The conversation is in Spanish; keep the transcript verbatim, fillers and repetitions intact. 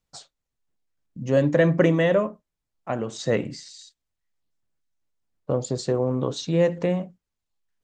Yo entré en primero a los seis. Entonces, segundo siete.